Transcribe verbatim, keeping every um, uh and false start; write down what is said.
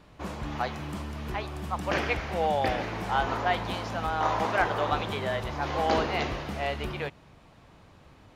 はいはい、まあ、これ結構あの最近その僕らの動画見ていただいて加工をね、えー、できるように